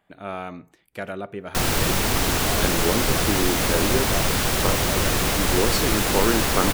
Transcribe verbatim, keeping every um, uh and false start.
ähm, käydään läpi vähän. And wanted to tell you about he was in foreign country.